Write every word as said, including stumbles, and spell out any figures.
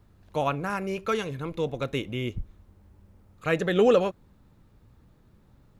ก่อนหน้านี้ก็ยังเห็นทำตัวปกติดีใครจะไปรู้หรอว่า